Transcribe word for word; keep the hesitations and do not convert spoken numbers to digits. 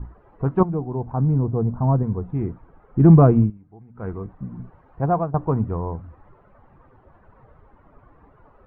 결정적으로 반미 노선이 강화된 것이 이른바 이 뭡니까 이거 대사관 사건이죠.